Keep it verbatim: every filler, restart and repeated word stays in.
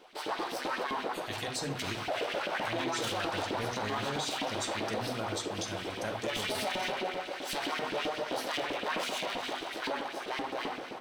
En aquest sentit, hem observat els breus regles que expliquem en la responsabilitat de conducta.